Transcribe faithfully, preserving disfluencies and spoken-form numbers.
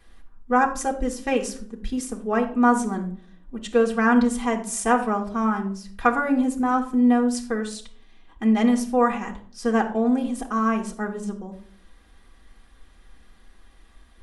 wraps up his face with a piece of white muslin, which goes round his head several times, covering his mouth and nose first, and then his forehead, so that only his eyes are visible.